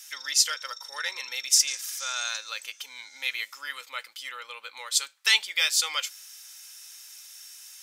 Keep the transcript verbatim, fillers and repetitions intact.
to restart the recording and maybe see if, uh, like, it can maybe agree with my computer a little bit more. So thank you guys so much.